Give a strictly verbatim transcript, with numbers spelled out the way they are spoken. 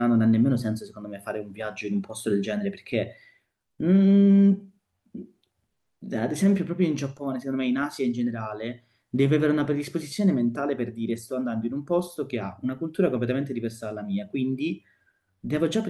Ma non ha nemmeno senso, secondo me, fare un viaggio in un posto del genere, perché, mm, ad esempio, proprio in Giappone, secondo me, in Asia in generale, devi avere una predisposizione mentale per dire sto andando in un posto che ha una cultura completamente diversa dalla mia, quindi devo già